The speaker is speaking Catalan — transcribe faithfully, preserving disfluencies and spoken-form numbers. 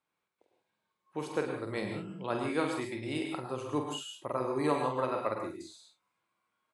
Posteriorment, la lliga els dividí en dos grups per reduir el nombre de partits.